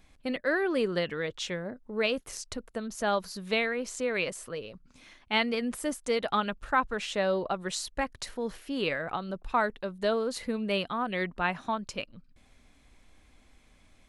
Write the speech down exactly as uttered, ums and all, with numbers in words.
In early literature, wraiths took themselves very seriously and insisted on a proper show of respectful fear on the part of those whom they honored by haunting.